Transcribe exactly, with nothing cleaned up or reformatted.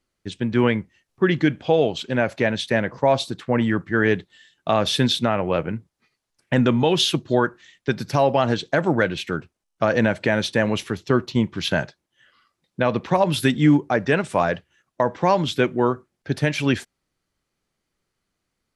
has been doing pretty good polls in Afghanistan across the twenty-year period uh, since nine eleven. And the most support that the Taliban has ever registered uh, in Afghanistan was for thirteen percent. Now, the problems that you identified are problems that were potentially